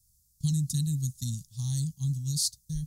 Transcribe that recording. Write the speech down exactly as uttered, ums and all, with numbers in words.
pun intended with the high on the list there.